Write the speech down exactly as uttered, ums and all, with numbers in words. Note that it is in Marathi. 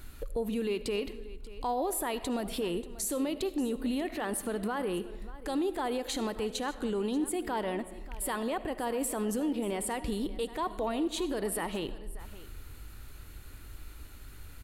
ओव्ह्युलेटेड ऑओसाइटमध्ये सोमॅटिक न्यूक्लियर ट्रान्सफरद्वारे कमी कार्यक्षमतेच्या क्लोनिंगचे कारण चांगल्या प्रकारे समजून घेण्यासाठी एका पॉइंटची गरज आहे.